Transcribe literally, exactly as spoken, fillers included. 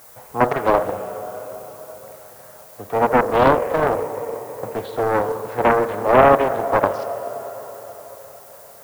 Muito obrigado. Eu tenho momento, a pessoa extraordinária de coração.